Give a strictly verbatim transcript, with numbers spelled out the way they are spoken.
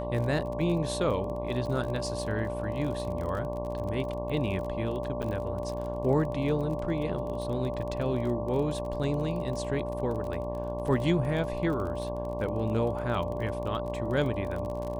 And that being so, it is not necessary for you, Signora, to make any appeal to benevolence, or deal in preambles, only to tell your woes plainly and straightforwardly, for you have hearers that will know how, if not to remedy them,